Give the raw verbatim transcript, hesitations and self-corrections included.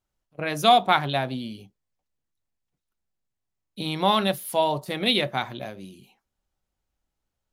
رضا پهلوی، ایمان فاطمه پهلوی.